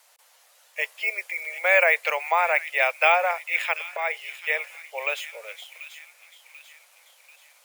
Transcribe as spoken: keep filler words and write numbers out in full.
Εκείνη την ημέρα η Τρομάρα και η Αντάρα είχαν πάγει και έλθει πολλές φορές.